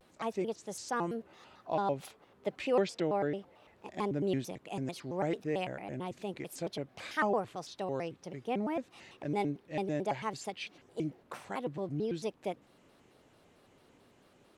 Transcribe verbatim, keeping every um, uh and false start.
I think it's the sum of the pure story and the music, and it's right there. And I think it's such a powerful story to begin with, and then and then to have such incredible music that